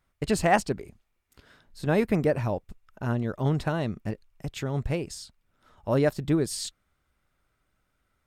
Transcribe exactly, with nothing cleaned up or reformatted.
It just has to be. So now you can get help on your own time, at, at your own pace. All you have to do is